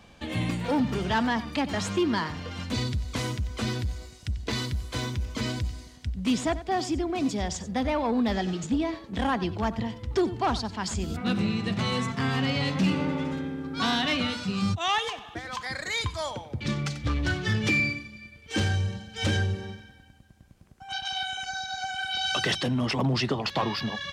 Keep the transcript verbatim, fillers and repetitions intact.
Un programa que t'estima. Dissabtes i diumenges, de deu a una del migdia, Ràdio quatre t'ho posa fàcil. La vida és ara i aquí, ara i aquí. Oye, pero qué rico! Aquesta no és la música dels toros, no.